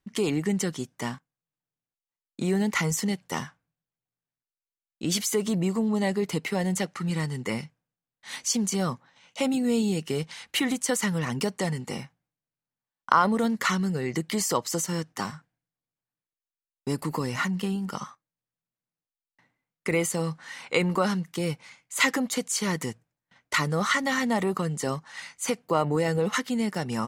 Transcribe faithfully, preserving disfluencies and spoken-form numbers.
함께 읽은 적이 있다. 이유는 단순했다. 이십 세기 미국 문학을 대표하는 작품이라는데, 심지어 해밍웨이에게 퓰리처상을 안겼다는데 아무런 감흥을 느낄 수 없어서였다. 외국어의 한계인가? 그래서 M과 함께 사금 채취하듯 단어 하나하나를 건져 색과 모양을 확인해가며